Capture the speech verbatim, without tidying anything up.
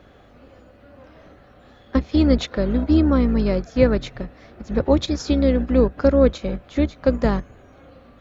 афиночка любимая моя девочка я тебя очень сильно люблю короче чуть когда